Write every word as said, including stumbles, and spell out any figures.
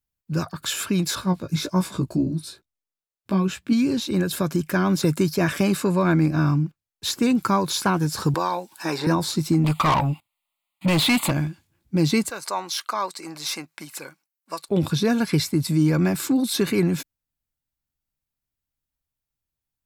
De aksvriendschap is afgekoeld. Paus Pius in het Vaticaan zet dit jaar geen verwarming aan. Stinkkoud staat het gebouw, hij zelf zit in de kou. Men zit er, men zit althans koud in de Sint-Pieter. Wat ongezellig is dit weer, men voelt zich in een